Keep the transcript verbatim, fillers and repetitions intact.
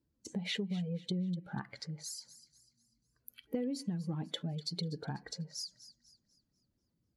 special way of doing the practice. There is no right way to do the practice.